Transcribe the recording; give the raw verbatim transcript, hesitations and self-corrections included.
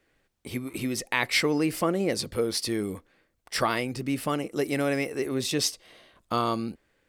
he he was actually funny as opposed to trying to be funny. Like, you know what I mean? It was just, um,